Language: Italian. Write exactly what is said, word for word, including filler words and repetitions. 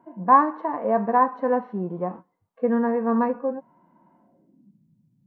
Bacia e abbraccia la figlia, che non aveva mai conosciuto.